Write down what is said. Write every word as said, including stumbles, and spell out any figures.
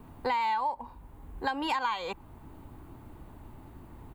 แล้วแล้วมีอะไร